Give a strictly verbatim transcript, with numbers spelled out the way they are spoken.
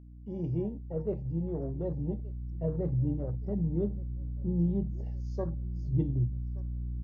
ihi ad ak-d-iniɣ ula d nekk ad ak-d-iniɣ tanemmirt imi iyi-d-tḥesseḍ zgelli.